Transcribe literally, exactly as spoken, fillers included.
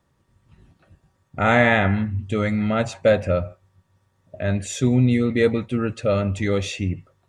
I am doing much better, and soon you will be able to return to your sheep.